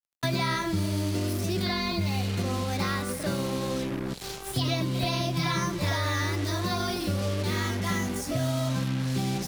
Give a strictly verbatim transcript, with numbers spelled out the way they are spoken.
La música en el corazón, siempre cantando voy una canción.